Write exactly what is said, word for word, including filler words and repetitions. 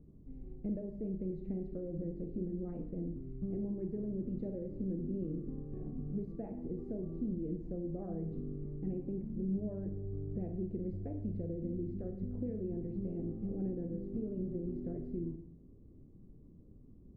And those same things transfer over into human life. And, and when we're dealing with each other as human beings, uh, respect is so key and so large. And I think the more that we can respect each other, then we start to clearly understand one another's feelings, and we start to